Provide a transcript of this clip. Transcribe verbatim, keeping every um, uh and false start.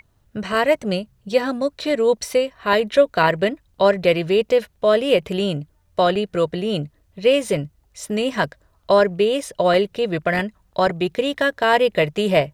भारत में, यह मुख्य रूप से हाइड्रोकार्बन और डेरिवेटिव पॉलीएथिलीन, पॉलीप्रोपिलीन, रेज़िन, स्नेहक और बेस ऑयल के विपणन और बिक्री का कार्य करती है।